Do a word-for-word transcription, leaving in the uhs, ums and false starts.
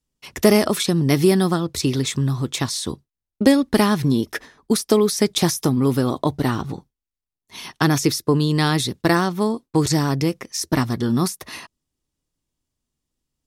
které ovšem nevěnoval příliš mnoho času. Byl právník, u stolu se často mluvilo o právu. Anna si vzpomíná, že právo, pořádek, spravedlnost